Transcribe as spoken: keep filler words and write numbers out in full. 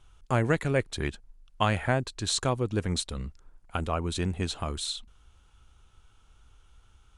I recollected I had discovered Livingstone, and I was in his house.